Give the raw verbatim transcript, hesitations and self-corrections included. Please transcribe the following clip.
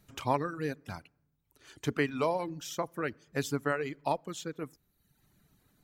tolerate that. To be long-suffering is the very opposite of